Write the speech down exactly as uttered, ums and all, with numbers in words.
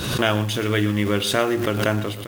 un servei universal i per tant respectar